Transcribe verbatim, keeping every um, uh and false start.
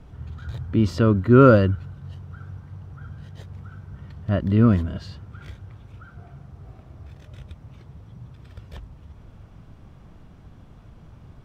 be so good at doing this.